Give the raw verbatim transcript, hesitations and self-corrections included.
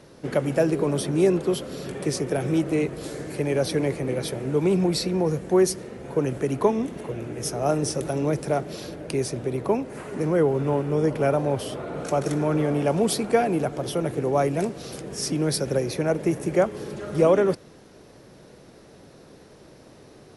Un capital de conocimientos que se transmite generación en generación. Lo mismo hicimos después con el pericón, con esa danza tan nuestra que es el pericón. De nuevo, no, no declaramos patrimonio ni la música ni las personas que lo bailan, sino esa tradición artística. Y ahora los